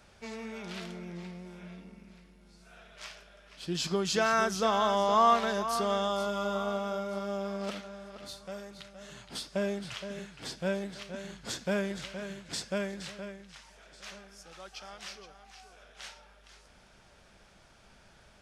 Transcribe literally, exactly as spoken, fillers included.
شش گوش از آن تو حسین حسین حسین حسین صدا کم شد.